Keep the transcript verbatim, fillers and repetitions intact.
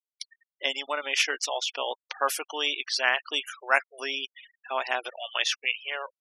and you want to make ssure it's all spelled perfectly, exactly, correctly, how I have it on my screen here,